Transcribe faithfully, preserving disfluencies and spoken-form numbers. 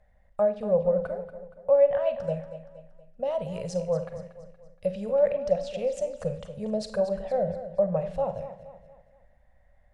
Are you a worker or an idler? Maddie is a worker. If you are industrious and good, you must go with her or my father.